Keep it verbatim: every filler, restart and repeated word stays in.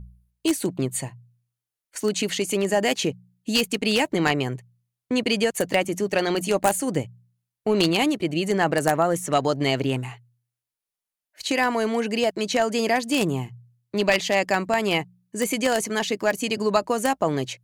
и супница. В случившейся незадаче есть и приятный момент. Не придется тратить утро на мытье посуды. У меня непредвиденно образовалось свободное время. Вчера мой муж Гри отмечал день рождения. Небольшая компания засиделась в нашей квартире глубоко за полночь